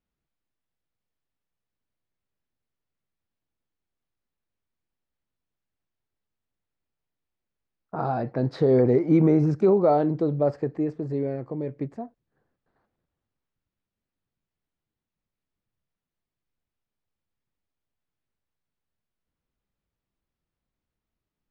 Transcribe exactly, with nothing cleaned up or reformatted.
Ay, tan chévere. Y me dices que jugaban entonces básquet y después se iban a comer pizza.